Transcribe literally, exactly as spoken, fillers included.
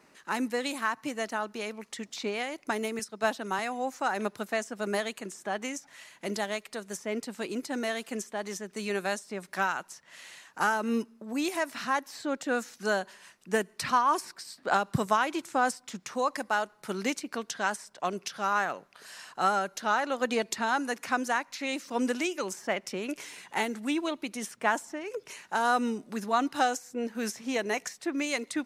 I'm very happy that I'll be able to chair it. My name is Roberta Meyerhofer. I'm a professor of American Studies and director of the Center for Inter-American Studies at the University of Graz. Um, we have had sort of the, the tasks uh, provided for us to talk about political trust on trial. Uh, trial, already a term that comes actually from the legal setting, and we will be discussing um, with one person who's here next to me and two